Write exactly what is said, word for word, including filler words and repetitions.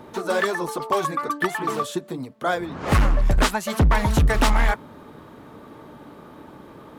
Ты зарезал сапожника, туфли зашиты неправильно. Разносите пальничек, это моя